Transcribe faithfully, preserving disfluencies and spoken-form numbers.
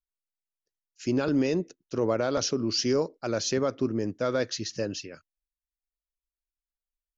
Finalment trobarà la solució a la seva turmentada existència.